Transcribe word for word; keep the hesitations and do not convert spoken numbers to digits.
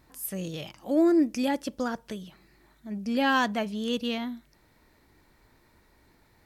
Он для теплоты, для доверия.